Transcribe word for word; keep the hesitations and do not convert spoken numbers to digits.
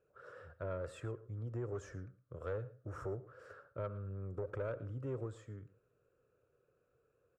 euh, sur une idée reçue, vrai ou faux. Euh, donc là, l'idée reçue